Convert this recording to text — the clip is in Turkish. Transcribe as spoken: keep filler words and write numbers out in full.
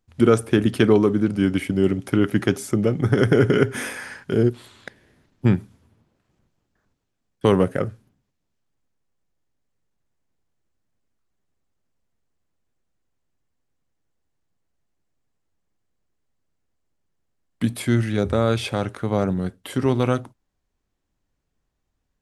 Biraz tehlikeli olabilir diye düşünüyorum trafik açısından. E, hı, sor bakalım. Bir tür ya da şarkı var mı? Tür olarak